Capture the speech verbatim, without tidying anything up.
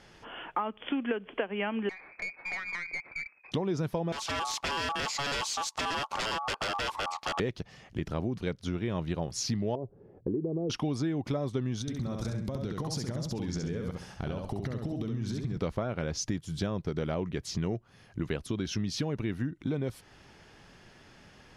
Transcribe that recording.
En dessous de l'auditorium. Selon les informations, les travaux devraient durer environ six mois. Les dommages causés aux classes de musique n'entraînent pas de conséquences pour les élèves, alors qu'aucun cours de musique n'est offert à la cité étudiante de la Haute-Gatineau. L'ouverture des soumissions est prévue le neuf.